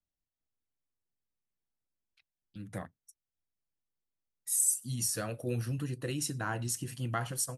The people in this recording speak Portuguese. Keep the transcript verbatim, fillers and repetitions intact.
Então, isso é um conjunto de três cidades que fica embaixo de São